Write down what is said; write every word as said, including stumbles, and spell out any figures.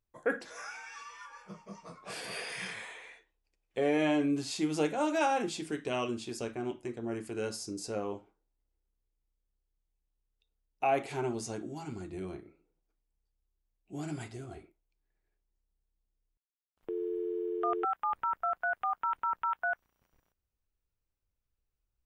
art. And she was like, oh God, and she freaked out, and she's like, I don't think I'm ready for this. And so I kind of was like, what am I doing? What am I doing?